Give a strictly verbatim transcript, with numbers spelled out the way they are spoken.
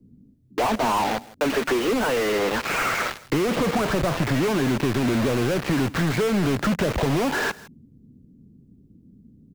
Bon, bah, ça me fait plaisir et... Et autre point très particulier, on a eu l'occasion de le dire déjà, tu es le plus jeune de toute la promo.